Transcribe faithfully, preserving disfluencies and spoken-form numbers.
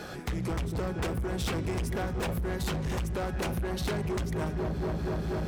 We gon' start the fresh again, start the fresh, start the fresh again, start.